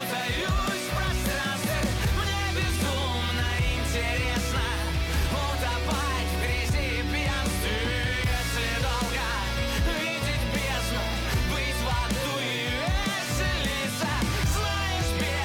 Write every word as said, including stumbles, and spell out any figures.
Остаюсь в пространстве, мне безумно интересно утопать в грязи и пьянстве. Если долго видеть бездну, быть в аду и